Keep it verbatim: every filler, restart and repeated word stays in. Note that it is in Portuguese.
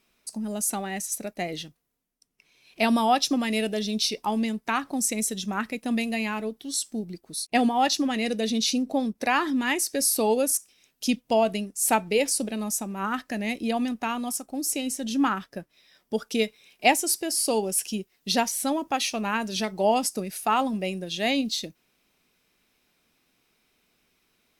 com relação a essa estratégia. É uma ótima maneira da gente aumentar consciência de marca e também ganhar outros públicos. É uma ótima maneira da gente encontrar mais pessoas que podem saber sobre a nossa marca, né, e aumentar a nossa consciência de marca. Porque essas pessoas que já são apaixonadas, já gostam e falam bem da gente,